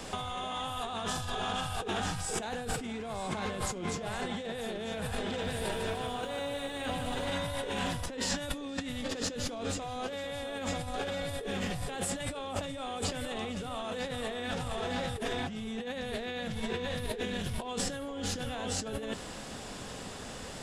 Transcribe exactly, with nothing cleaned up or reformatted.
سر پیراهن تو جنگه آره تشنه بودی که چشات تاره قد نگاه یا که نیزاره دیره آسمون چقدر شده